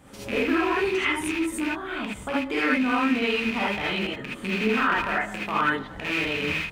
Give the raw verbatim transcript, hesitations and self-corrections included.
Everybody testing is nice. Like, their non-name has aliens. You do not press to find a name.